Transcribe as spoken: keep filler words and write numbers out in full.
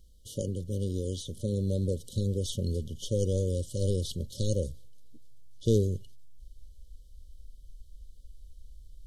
A friend of many years, a former member of Congress from the Detroit area, Thaddeus McCatter, who